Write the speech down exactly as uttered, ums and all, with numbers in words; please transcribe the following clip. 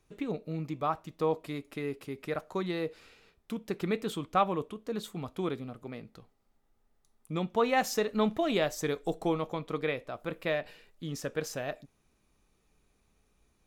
più un dibattito che, che, che, che raccoglie tutte, che mette sul tavolo tutte le sfumature di un argomento. Non puoi essere, non puoi essere Ocon contro Greta, perché in sé per sé